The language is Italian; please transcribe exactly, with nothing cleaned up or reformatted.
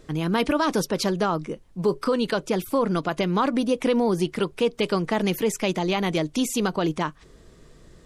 Ne ha mai provato Special Dog? Bocconi cotti al forno, patè morbidi e cremosi, crocchette con carne fresca italiana di altissima qualità.